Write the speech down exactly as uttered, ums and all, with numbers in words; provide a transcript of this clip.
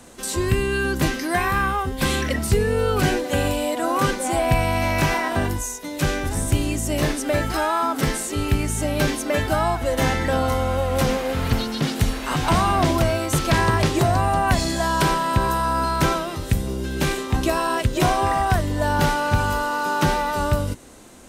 to the ground and do a little dance. Seasons may come and seasons may go, but I know I always got your love, got your